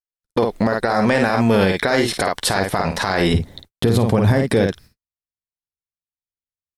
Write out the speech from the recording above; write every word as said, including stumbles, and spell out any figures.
ตกมากลางแม่น้ำเมยใกล้กับชายฝั่งไทยจนส่งผลให้เกิด